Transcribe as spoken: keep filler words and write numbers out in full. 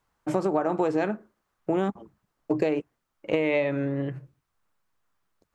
Alfonso Cuarón puede ser. ¿Uno? Ok. Em,